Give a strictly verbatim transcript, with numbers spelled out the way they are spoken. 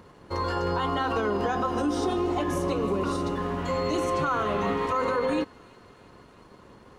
Another revolution extinguished, this time further reaching.